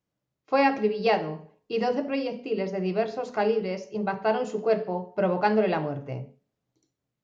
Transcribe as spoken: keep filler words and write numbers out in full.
Fue acribillado y doce proyectiles de diversos calibres impactaron su cuerpo, provocándole la muerte.